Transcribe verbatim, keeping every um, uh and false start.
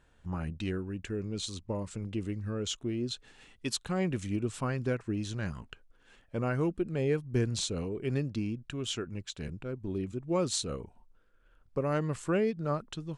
"My dear," returned Missus Boffin, giving her a squeeze, "it's kind of you to find that reason out. And I hope it may have been so, and indeed, to a certain extent, I believe it was so. But I am afraid not to the